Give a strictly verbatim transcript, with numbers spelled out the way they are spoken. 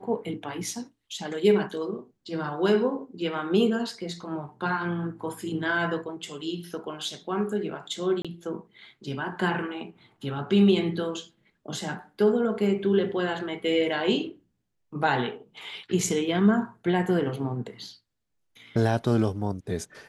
el paisa, o sea, lo lleva todo. Lleva huevo, lleva migas, que es como pan cocinado con chorizo, con no sé cuánto, lleva chorizo, lleva carne, lleva pimientos, o sea, todo lo que tú le puedas meter ahí, vale. Y se le llama plato de los montes. Plato de los montes.